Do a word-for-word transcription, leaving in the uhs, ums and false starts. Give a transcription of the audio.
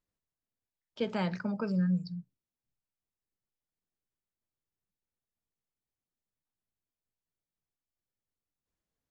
¿Qué tal? ¿Cómo cocinan eso?